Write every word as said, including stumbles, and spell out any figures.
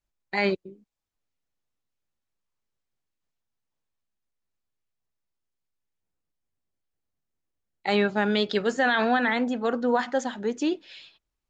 ايوه. ايوه فهماكي. بصي انا عموما عندي برضو واحده صاحبتي،